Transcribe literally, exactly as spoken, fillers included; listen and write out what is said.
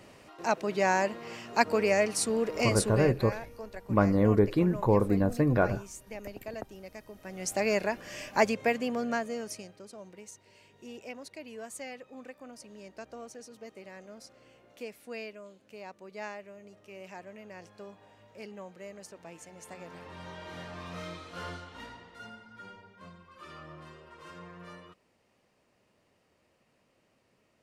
apoyar a Corea del Sur en su guerra contra Corea del Norte. Colombia fue un país de América Latina que acompañó esta guerra. Allí perdimos más de doscientos hombres y hemos querido hacer un reconocimiento a todos esos veteranos que fueron, que apoyaron y que dejaron en alto el nombre de nuestro país en esta guerra.